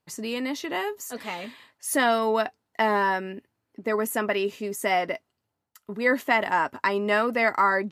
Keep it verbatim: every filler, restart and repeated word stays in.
diversity initiatives. Okay. So um, there was somebody who said, "We're fed up. I know there are